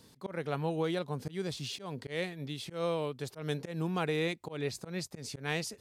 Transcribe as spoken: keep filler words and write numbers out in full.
reclamou hoy al Concello de Xixón que, dixo textualmente, non maree colestones tensionais